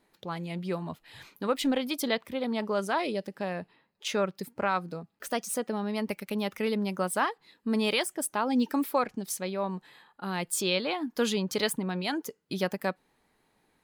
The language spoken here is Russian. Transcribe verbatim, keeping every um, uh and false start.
в плане объемов. Ну, в общем, родители открыли мне глаза, и я такая... Чёрт, и вправду. Кстати, с этого момента, как они открыли мне глаза, мне резко стало некомфортно в своем э, теле. Тоже интересный момент. И я такая,